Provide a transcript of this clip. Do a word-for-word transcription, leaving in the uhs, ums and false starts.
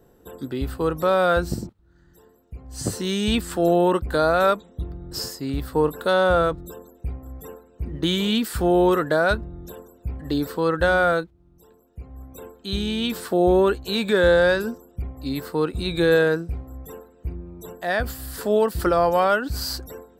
B for bus. C for cup. C for cup. D for duck. D for duck. E for eagle. E for eagle. F for flowers.